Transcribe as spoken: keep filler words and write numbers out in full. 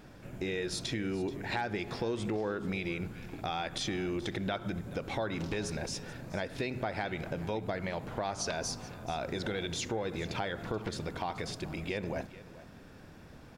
is to have a closed-door meeting uh, to to conduct the, the party business, and I think by having a vote-by-mail process uh, is going to destroy the entire purpose of the caucus to begin with.